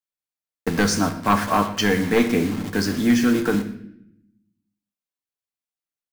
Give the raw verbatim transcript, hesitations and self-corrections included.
it does not puff up during baking because it usually con